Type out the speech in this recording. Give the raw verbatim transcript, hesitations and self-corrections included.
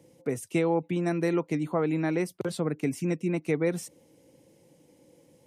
pues, ¿qué opinan de lo que dijo Avelina Lesper sobre que el cine tiene que verse